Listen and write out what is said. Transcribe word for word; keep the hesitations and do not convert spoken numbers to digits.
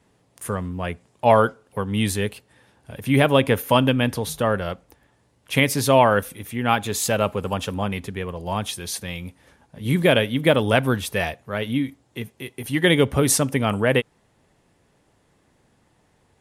from like art or music, uh, if you have like a fundamental startup, chances are if, if you're not just set up with a bunch of money to be able to launch this thing, uh, you've got to you've got to leverage that, right? You if if you're going to go post something on Reddit,